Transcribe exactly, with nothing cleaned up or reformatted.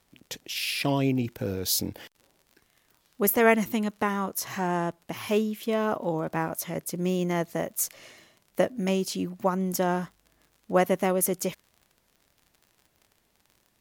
shiny person. Was there anything about her behaviour or about her demeanour that that made you wonder whether there was a difference?